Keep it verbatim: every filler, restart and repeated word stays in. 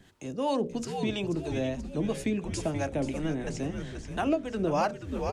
ஏதோ ஒரு புது ஃபீலிங் கொடுக்குது. ரொம்ப ஃபீல் குட் சாங்காக இருக்குது அப்படின்னு தான் நினச்சேன். நல்லா போய்ட்டு இந்த வார்த்தை